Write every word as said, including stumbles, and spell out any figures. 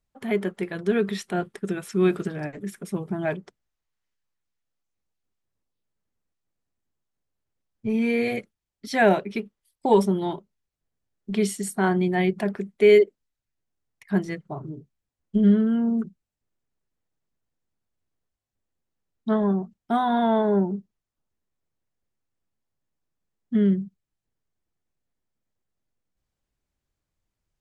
耐えたっていうか、努力したってことがすごいことじゃないですか、そう考えると。ええ、じゃあ、結構、その、技師さんになりたくてって感じですか？うーん。ああ、ああ、うん。